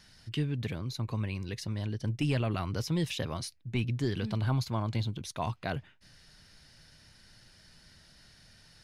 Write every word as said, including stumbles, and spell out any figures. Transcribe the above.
Gudrun som kommer in liksom i en liten del av landet som i och för sig var en big deal, utan det här måste vara någonting som typ skakar